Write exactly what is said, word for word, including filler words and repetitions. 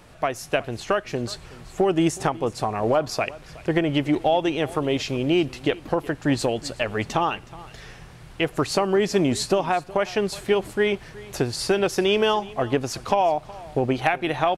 step-by-step instructions for these templates on our website. They're going to give you all the information you need to get perfect results every time. If for some reason you still have questions, feel free to send us an email or give us a call. We'll be happy to help.